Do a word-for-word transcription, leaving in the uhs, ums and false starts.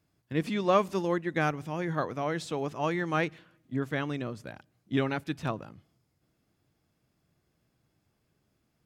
And if you love the Lord your God with all your heart, with all your soul, with all your might, your family knows that. You don't have to tell them.